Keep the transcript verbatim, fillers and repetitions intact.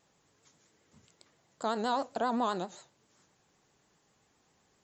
канал романов